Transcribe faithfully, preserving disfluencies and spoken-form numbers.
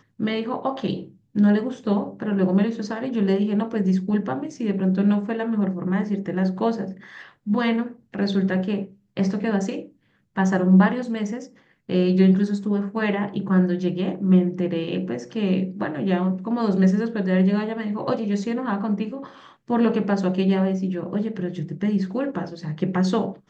Me dijo, ok, no le gustó, pero luego me lo hizo saber y yo le dije, no, pues discúlpame si de pronto no fue la mejor forma de decirte las cosas. Bueno, resulta que esto quedó así. Pasaron varios meses, eh, yo incluso estuve fuera y cuando llegué me enteré pues que, bueno, ya un- como dos meses después de haber llegado ella me dijo, oye, yo estoy enojada contigo por lo que pasó aquella vez y yo, oye, pero yo te pedí disculpas, o sea, ¿qué pasó?